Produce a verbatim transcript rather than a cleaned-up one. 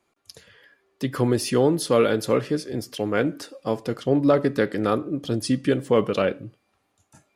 Die Kommission soll ein solches Instrument auf der Grundlage der genannten Prinzipien vorbereiten.